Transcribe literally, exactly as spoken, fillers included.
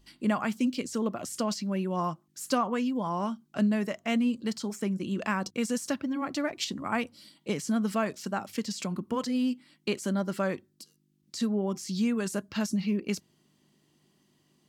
You know, I think it's all about starting where you are. Start where you are and know that any little thing that you add is a step in the right direction, right? It's another vote for that fitter, stronger body. It's another vote towards you as a person who is